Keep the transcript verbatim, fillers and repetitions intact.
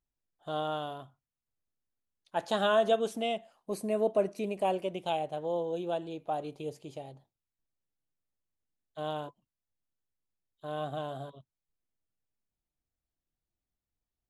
हाँ। अच्छा हाँ, जब उसने उसने वो पर्ची निकाल के दिखाया था, वो वही वाली पारी थी उसकी शायद। हाँ हाँ हाँ हाँ।